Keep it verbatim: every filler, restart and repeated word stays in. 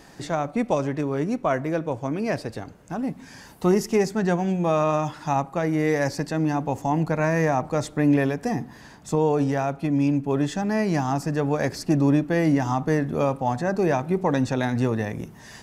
हमेशा आपकी पॉजिटिव होएगी, particle performing S H M, है ना। तो इस केस में जब हम आपका ये एस एच एम यहाँ परफॉर्म कर रहा है, या आपका स्प्रिंग ले लेते हैं, सो ये आपकी मीन पोजीशन है। यहाँ से जब वो एक्स की दूरी पे यहाँ पे पहुँचा है तो ये आपकी पोटेंशियल एनर्जी हो जाएगी।